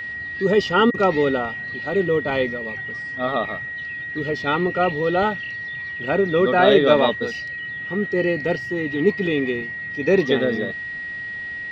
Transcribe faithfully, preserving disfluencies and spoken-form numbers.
तू है शाम का भोला घर लौट आएगा वापस। हाँ हाँ तू है शाम का भोला घर लौट आएगा वापस। हम तेरे दर से जो निकलेंगे किधर जाएंगे।